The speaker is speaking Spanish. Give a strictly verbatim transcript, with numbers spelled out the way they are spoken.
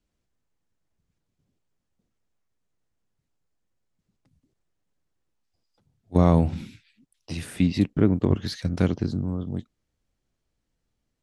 Wow, difícil pregunta porque es que andar desnudo es muy